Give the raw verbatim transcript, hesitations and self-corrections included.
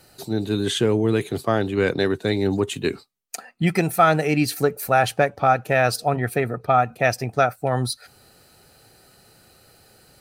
listening to the show, where they can find you at and everything and what you do. You can find the eighties Flick Flashback podcast on your favorite podcasting platforms.